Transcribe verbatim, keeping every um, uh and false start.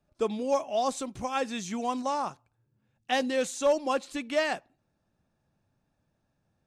the more awesome prizes you unlock. And there's so much to get.